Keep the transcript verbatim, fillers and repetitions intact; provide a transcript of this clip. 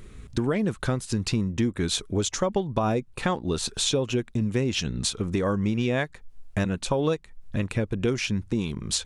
The reign of Constantine Dukas was troubled by countless Seljuk invasions of the Armeniac, Anatolic, and Cappadocian themes.